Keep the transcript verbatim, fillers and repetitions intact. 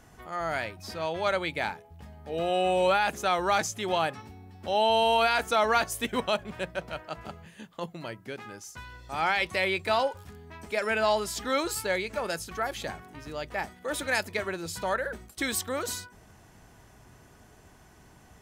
Alright, so what do we got? Oh, that's a rusty one. Oh, that's a rusty one. Oh my goodness. Alright, there you go. Get rid of all the screws. There you go. That's the drive shaft. Easy like that. First, we're gonna have to get rid of the starter. Two screws.